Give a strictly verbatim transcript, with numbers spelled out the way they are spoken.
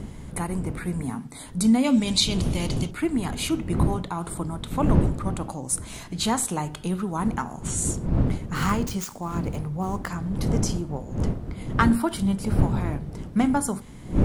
regarding the Premier. Dinayo mentioned that the Premier should be called out for not following protocols, just like everyone else. Hi T Squad and welcome to the T World. Unfortunately for her, members of